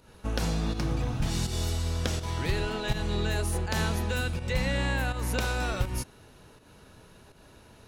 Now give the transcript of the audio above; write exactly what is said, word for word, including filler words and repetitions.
Relentless as the desert.